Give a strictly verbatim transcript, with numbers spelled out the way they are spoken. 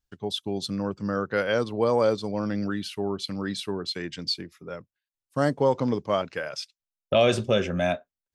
schools in North America, as well as a learning resource and resource agency for them. Frank, welcome to the podcast. Always a pleasure, Matt.